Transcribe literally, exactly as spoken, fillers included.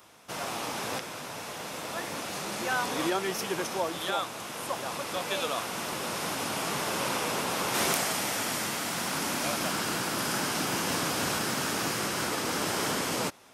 Il vient ici, dépêche-toi. Viens, sortez de là.